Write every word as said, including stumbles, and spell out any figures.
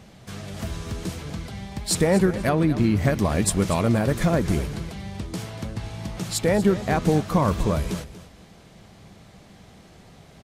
Standard L E D headlights with automatic high beam. Standard Apple CarPlay.